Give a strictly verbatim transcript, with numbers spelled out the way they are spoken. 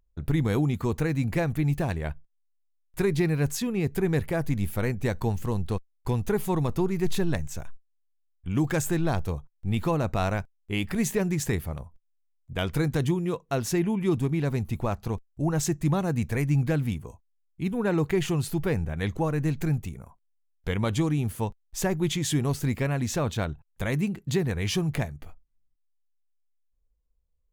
Il primo e unico trading camp in Italia. Tre generazioni e tre mercati differenti a confronto, con tre formatori d'eccellenza. Luca Stellato, Nicola Para e Cristian Di Stefano. Dal trenta giugno al sei luglio duemilaventiquattro, una settimana di trading dal vivo, in una location stupenda nel cuore del Trentino. Per maggiori info, seguici sui nostri canali social Trading Generation Camp.